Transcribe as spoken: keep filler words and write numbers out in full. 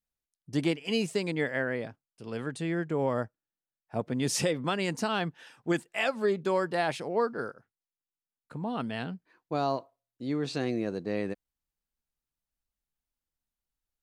to get anything in your area delivered to your door, helping you save money and time with every DoorDash order. Come on, man. Well, you were saying the other day that